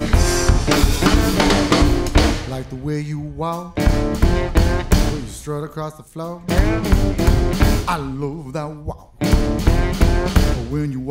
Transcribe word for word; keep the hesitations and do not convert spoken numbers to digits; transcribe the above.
Like the way you walk, the way you strut across the floor. I love that walk. When you walk